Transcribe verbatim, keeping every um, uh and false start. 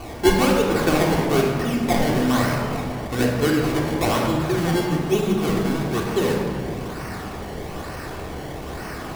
The name of the song was Peace on the Mind, and at thirty-six songs, two minutes and eighty seconds for six.